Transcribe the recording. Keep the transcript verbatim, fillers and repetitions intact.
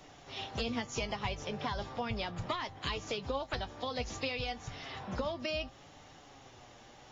in Hacienda Heights in California. But I say go for the full experience. Go big.